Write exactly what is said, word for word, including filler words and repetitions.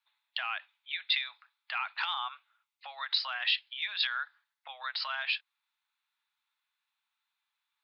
dot youtube dot com forward slash user forward slash